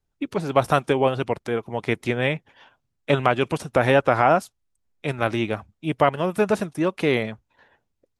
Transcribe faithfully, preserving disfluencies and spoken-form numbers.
Y pues es bastante bueno ese portero, como que tiene el mayor porcentaje de atajadas en la liga. Y para mí no tendrá sentido que